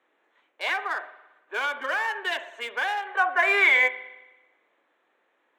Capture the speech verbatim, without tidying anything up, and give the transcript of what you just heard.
Ever, the grandest event of the year.